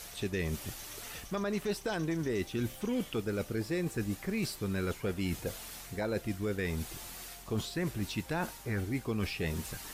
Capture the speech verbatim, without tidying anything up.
precedenti, ma manifestando invece il frutto della presenza di Cristo nella sua vita, Galati due venti, con semplicità e riconoscenza,